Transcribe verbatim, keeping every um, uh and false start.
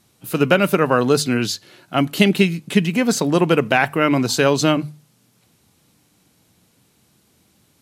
For the benefit of our listeners, um, Kim, could, could you give us a little bit of background on the Sail Zone?